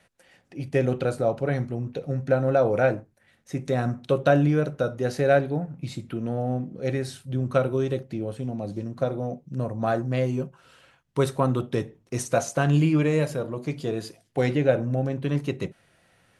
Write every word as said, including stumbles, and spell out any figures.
Y te lo traslado, por ejemplo, a un, t- un plano laboral. Si te dan total libertad de hacer algo y si tú no eres de un cargo directivo, sino más bien un cargo normal, medio, pues cuando te estás tan libre de hacer lo que quieres, puede llegar un momento en el que te